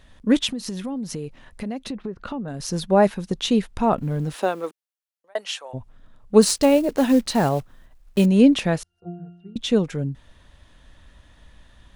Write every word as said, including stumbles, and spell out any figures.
Rich Missus Romsey, connected with commerce as wife of the chief partner in the firm of Renshaw, was staying at the hotel in the interest of her three children.